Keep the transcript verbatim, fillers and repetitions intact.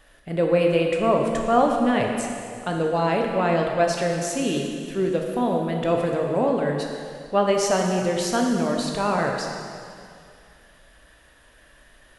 And away they drove twelve nights on the wide, wild western sea, through the foam and over the rollers, while they saw neither sun nor stars.